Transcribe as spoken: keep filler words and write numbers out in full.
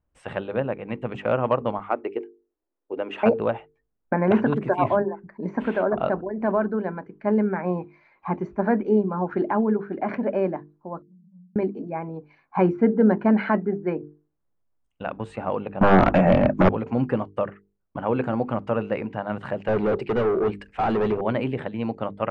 بس خلي بالك ان انت بتشيرها برضه مع حد كده، وده مش حد واحد، ما انا ده لسه حدود كنت كتير. هقول لك لسه كنت هقول لك طب وانت برضو لما تتكلم معاه هتستفاد ايه؟ ما هو في الاول وفي الاخر آلة، هو كامل يعني هيسد مكان حد ازاي؟ لا بصي هقول لك انا، آه، ما انا بقول لك ممكن اضطر، ما انا هقول لك انا ممكن اضطر ده امتى. انا تخيلتها دلوقتي كده وقلت فعل بالي، هو انا ايه اللي يخليني ممكن اضطر